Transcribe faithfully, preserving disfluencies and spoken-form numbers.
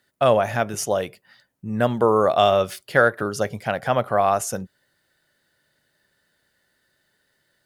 oh, I have this like number of characters I can kind of come across, and